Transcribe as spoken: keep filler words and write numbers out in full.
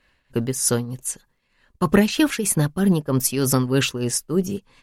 к бессоннице. Попрощавшись с напарником, Сьюзан вышла из студии,